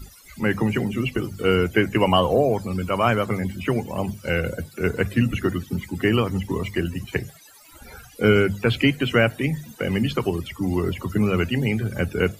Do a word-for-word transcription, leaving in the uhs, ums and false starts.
med kommissionens udspil. Øh, det, det var meget overordnet, men der var i hvert fald en intention om, øh, at, øh, at kildebeskyttelsen skulle gælde, og den skulle også gælde digitalt. Øh, der skete desværre det, da ministerrådet skulle, skulle finde ud af, hvad de mente, at, at